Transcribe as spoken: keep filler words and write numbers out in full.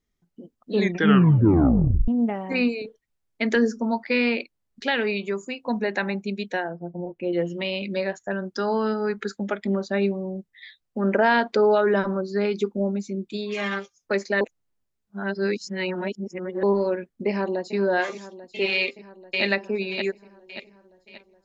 Qué Literal. linda. Sí, entonces como que, claro, y yo fui completamente invitada, o sea, como que ellas me, me gastaron todo y pues compartimos ahí un, un rato, hablamos de yo cómo me sentía, pues claro, ah, soy una imagen por dejar la ciudad que, en la que he vivido